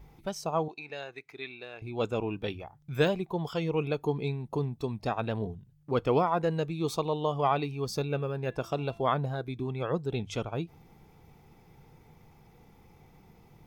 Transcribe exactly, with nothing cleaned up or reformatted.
فاسعوا إلى ذكر الله وذروا البيع ذلكم خير لكم إن كنتم تعلمون. وتوعد النبي صلى الله عليه وسلم من يتخلف عنها بدون عذر شرعي